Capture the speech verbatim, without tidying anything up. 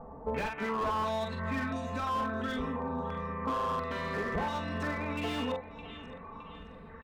After all that you've gone through, the one thing you